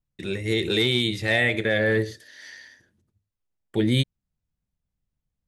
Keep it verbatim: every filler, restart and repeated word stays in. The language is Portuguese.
Le- Leis, regras,